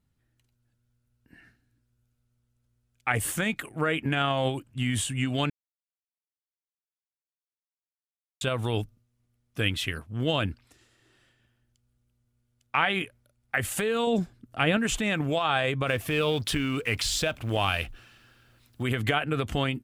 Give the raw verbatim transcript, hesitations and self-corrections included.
I think right now you you won several things here. One, I I fail. I understand why, but I fail to accept why we have gotten to the point